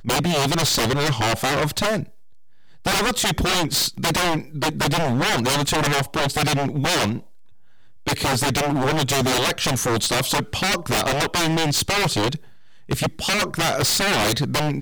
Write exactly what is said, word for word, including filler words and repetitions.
maybe even a seven and a half out of ten. The other two points they don't they, they didn't want. The other two and a half points they didn't want because they didn't want to do the election fraud stuff. So park that. I'm not being mean-spirited. If you park that aside, then